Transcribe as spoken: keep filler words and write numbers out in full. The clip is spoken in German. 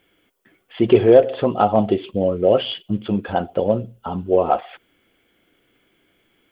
Sie gehört zum Arrondissement Loches und zum Kanton Amboise.